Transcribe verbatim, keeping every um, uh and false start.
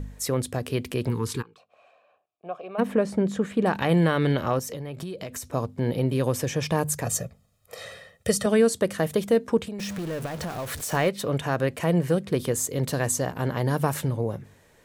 Sanktionspaket gegen Russland. Noch immer flössen zu viele Einnahmen aus Energieexporten in die russische Staatskasse. Pistorius bekräftigte, Putin spiele weiter auf Zeit und habe kein wirkliches Interesse an einer Waffenruhe.